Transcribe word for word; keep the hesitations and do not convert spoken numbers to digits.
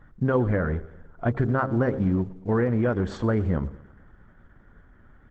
No, Harry, I could not let you or any other slay him.